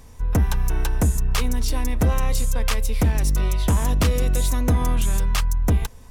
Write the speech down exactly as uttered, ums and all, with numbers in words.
И ночами плачет, пока тихо спишь. А ты точно нужен.